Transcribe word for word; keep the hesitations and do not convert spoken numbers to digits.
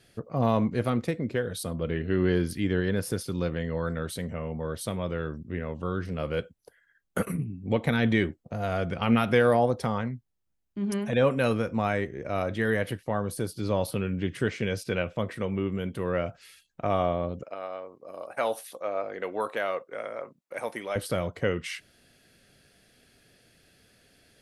Um, if I'm taking care of somebody who is either in assisted living or a nursing home or some other, you know, version of it, what can I do? Uh, I'm not there all the time. Mm-hmm. I don't know that my uh, geriatric pharmacist is also a nutritionist and a functional movement or a uh, uh, uh, health, uh, you know, workout, uh, healthy lifestyle coach.